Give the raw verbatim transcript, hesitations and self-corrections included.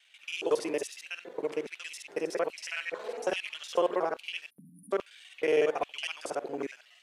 o si necesitan nosotros aquí, eh, apoyamos a la comunidad.